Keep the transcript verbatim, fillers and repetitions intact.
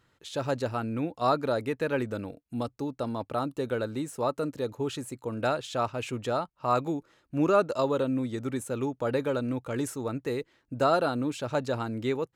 ಷಹಜಹಾನ್ನು ಆಗ್ರಾಗೆ ತೆರಳಿದನು ಮತ್ತು ತಮ್ಮ ಪ್ರಾಂತ್ಯಗಳಲ್ಲಿ ಸ್ವಾತಂತ್ರ್ಯ ಘೋಷಿಸಿಕೊಂಡ ಶಾಹ ಶುಜಾ ಹಾಗೂ ಮುರಾದ್ ಅವರನ್ನು ಎದುರಿಸಲು ಪಡೆಗಳನ್ನು ಕಳಿಸುವಂತೆ ದಾರಾನು ಷಹಜಹಾನ್ಗೆ ಒತ್ತಾಯಿಸಿದನು.